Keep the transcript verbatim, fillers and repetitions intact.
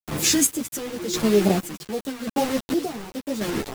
Wszyscy chcą do tej szkoły wracać. No to nie było wiadomo, to też nie.